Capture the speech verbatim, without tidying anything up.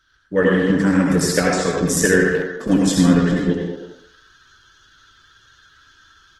where you can kind of discuss or consider points from other people.